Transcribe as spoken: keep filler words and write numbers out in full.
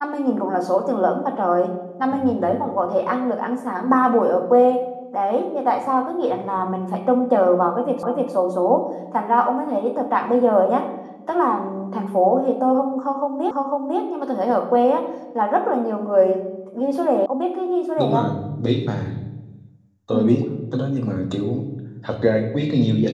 năm mươi nghìn cũng là số tiền lớn mà trời. năm mươi nghìn đấy còn có thể ăn được ăn sáng ba buổi ở quê. Đấy, nhưng tại sao cứ nghĩ rằng là mình phải trông chờ vào cái việc cái việc xổ số. Thành ra ông mới thấy thực trạng bây giờ nhé. Tức là thành phố thì tôi không không không biết không không biết nhưng mà tôi thấy ở quê á, là rất là nhiều người ghi số đề. Ông biết cái ghi số đề Đúng không? rồi, biết mà. Tôi Ừ. biết cái đó nhưng mà kiểu thật ra biết cái nhiều vậy